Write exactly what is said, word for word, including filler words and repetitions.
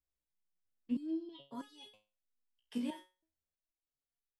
Sí, oye, creo